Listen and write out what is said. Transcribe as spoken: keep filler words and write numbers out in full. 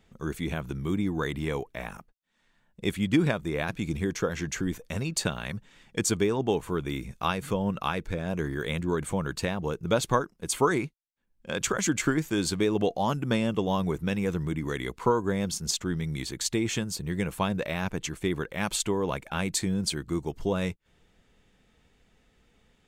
or if you have the Moody Radio app. If you do have the app, you can hear Treasured Truth anytime. It's available for the iPhone, iPad, or your Android phone or tablet. The best part, it's free. Uh, Treasured Truth is available on demand along with many other Moody Radio programs and streaming music stations, and you're going to find the app at your favorite app store like iTunes or Google Play.